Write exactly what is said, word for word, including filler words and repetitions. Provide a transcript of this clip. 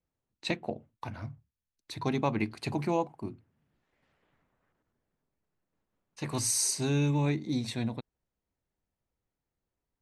チェコかな。チェコリパブリック、チェコ共和国。チェコすごい印象に残っ